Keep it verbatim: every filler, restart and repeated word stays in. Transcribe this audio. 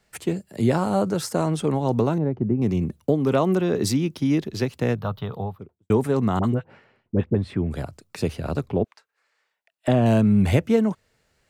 Ja, daar staan zo nogal belangrijke dingen in. Onder andere zie ik hier, zegt hij, dat je over zoveel maanden met pensioen gaat. Ik zeg, ja, dat klopt. Um, heb jij nog